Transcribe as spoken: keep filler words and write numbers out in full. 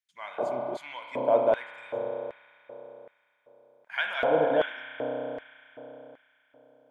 اسمع اسمه اسمه اكيد تعدى عليك كتير. حلو عجبتني.